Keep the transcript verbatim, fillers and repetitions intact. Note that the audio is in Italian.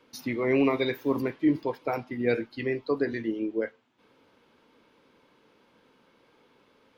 È una delle forme più importanti di arricchimento delle lingue.